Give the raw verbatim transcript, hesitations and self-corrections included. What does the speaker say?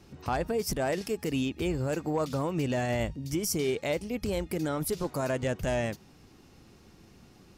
Haifa Israel के करीब एक गर्क हुआ गांव मिला है जिसे एटलीटियम के नाम से पुकारा जाता है।